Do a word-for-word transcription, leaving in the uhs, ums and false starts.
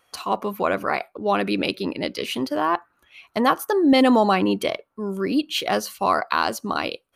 top of whatever I want to be making in addition to that. And that's the minimum I need to reach as far as my